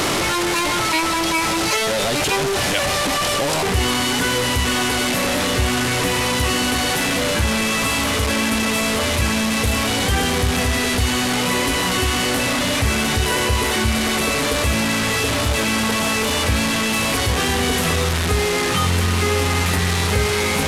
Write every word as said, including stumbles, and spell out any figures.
Der reicht schon? Ja. Oh.